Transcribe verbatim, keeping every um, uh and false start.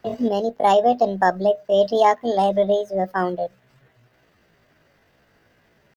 Many private and public patriarchal libraries were founded.